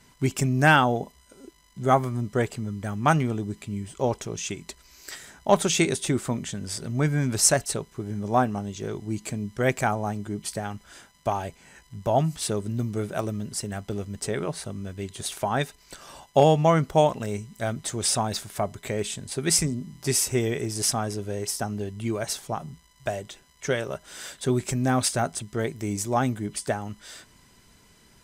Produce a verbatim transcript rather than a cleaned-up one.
we can now, rather than breaking them down manually, we can use AutoSheet. AutoSheet has two functions, and within the setup, within the line manager, we can break our line groups down by B O M, so the number of elements in our bill of material, so maybe just five, or more importantly, um, to a size for fabrication. So this, in, this here is the size of a standard U S flatbed trailer. So we can now start to break these line groups down